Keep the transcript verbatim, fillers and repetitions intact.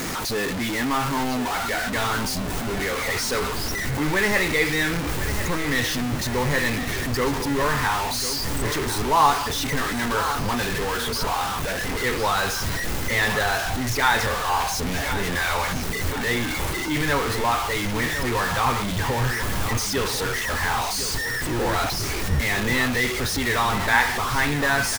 to be in my home. I've got guns, and we'll be okay. So we went ahead and gave them permission to go ahead and go through our house, which it was locked, but she couldn't remember one of the doors was locked, but it was. And uh, these guys are awesome, you know, and they, even though it was locked, they went through our doggy door and still searched our house for us. And then they proceeded on back behind us.